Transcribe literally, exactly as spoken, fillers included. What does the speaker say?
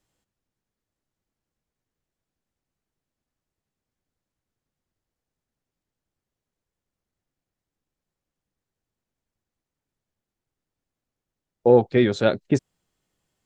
Ok, o sea, ¿qué